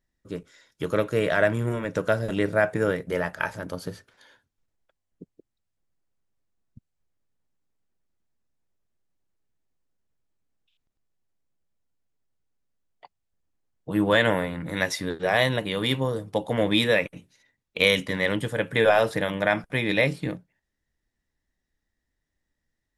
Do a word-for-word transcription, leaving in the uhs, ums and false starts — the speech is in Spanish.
porque yo creo que ahora mismo me toca salir rápido de, de la casa, entonces, muy bueno, en, en la ciudad en la que yo vivo, es un poco movida y el tener un chofer privado será un gran privilegio.